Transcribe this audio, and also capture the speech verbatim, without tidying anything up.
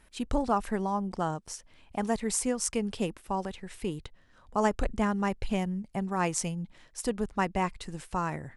She pulled off her long gloves and let her sealskin cape fall at her feet, while I put down my pen and, rising, stood with my back to the fire.